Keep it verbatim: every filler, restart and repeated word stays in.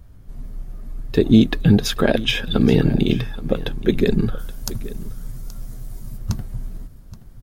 To eat and to scratch a man need but begin.